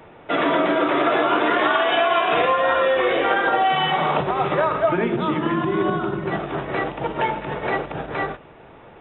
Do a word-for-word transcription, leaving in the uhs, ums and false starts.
Three G P T.